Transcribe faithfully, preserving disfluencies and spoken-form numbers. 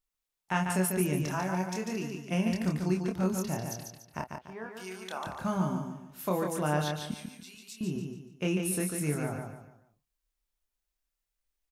Access the entire activity and complete the post-test at peerview.com forward slash QGT eight six zero.